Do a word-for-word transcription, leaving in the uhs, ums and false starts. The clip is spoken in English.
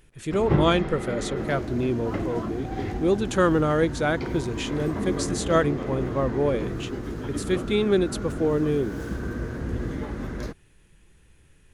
If you don't mind, Professor, Captain Nemo told me, we'll determine our exact position and fix the starting point of our voyage. It's fifteen minutes before noon.